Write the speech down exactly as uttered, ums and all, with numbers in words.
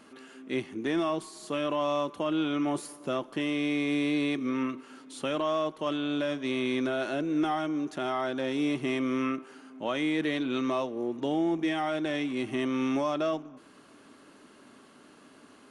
اهدنا الصراط المستقيم صراط الذين أنعمت عليهم غير المغضوب عليهم ولا